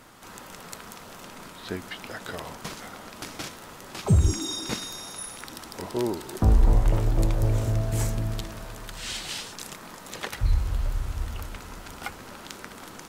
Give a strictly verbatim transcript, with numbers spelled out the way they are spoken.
C'est plus de la corde. Oh oh.